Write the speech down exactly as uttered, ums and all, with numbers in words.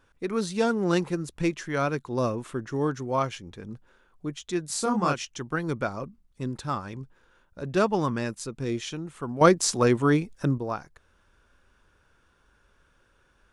It was young Lincoln's patriotic love for George Washington which did so much to bring about, in time, a double emancipation from white slavery and black.